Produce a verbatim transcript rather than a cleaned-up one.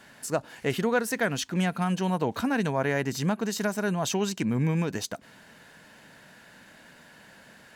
ですが、えー、広がる世界の仕組みや感情などをかなりの割合で字幕で知らされるのは正直ムムムでした。